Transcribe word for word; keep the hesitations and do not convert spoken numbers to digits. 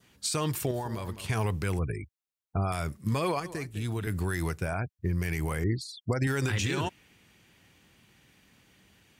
some form of accountability. Uh, Mo, I think you would agree with that in many ways, whether you're in the I gym. Do.